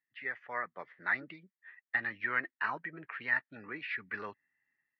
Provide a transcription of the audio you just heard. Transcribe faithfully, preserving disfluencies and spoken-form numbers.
G F R above ninety, and a urine albumin creatinine ratio below